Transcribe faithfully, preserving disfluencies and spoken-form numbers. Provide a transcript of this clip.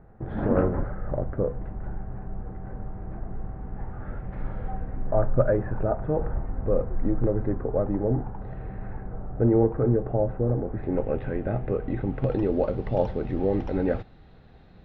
So I put I put Asus laptop, but you can obviously put whatever you want. Then you want to put in your password. I'm obviously not going to tell you that, but you can put in your whatever password you want, and then you have